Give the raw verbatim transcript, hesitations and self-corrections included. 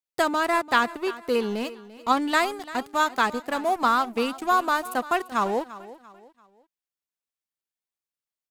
તમારા તાત્વિક તેલને ઓનલાઇન અથવા કાર્યક્રમોમાં વેચવામાં સફળ થાઓ.